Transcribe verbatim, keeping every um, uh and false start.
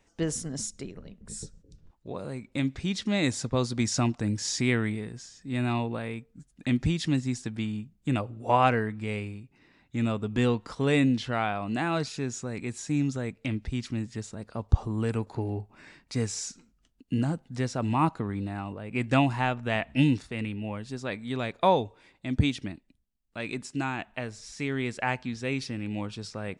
business dealings. Well, like, impeachment is supposed to be something serious, you know, like impeachments used to be, you know, Watergate, you know, the Bill Clinton trial. Now it's just like, it seems like impeachment is just like a political, just not just a mockery now. Like, it don't have that oomph anymore. It's just like, you're like, oh, impeachment. Like, it's not as serious accusation anymore. It's just like,